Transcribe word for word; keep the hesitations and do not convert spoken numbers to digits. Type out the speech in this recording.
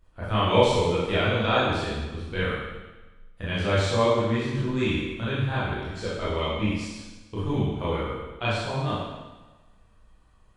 I found also that the island I was in was barren, and as I saw good reason to believe, uninhabited except by wild beasts, of whom, however, I saw none.